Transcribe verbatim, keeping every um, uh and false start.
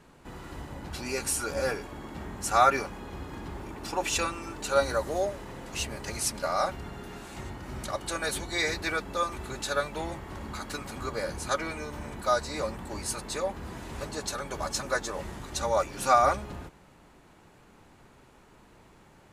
브이엑스엘 사륜 풀옵션 차량이라고 보시면 되겠습니다. 앞전에 소개해드렸던 그 차량도 같은 등급의 사륜까지 얹고 있었죠. 현재 차량도 마찬가지로 그 차와 유사한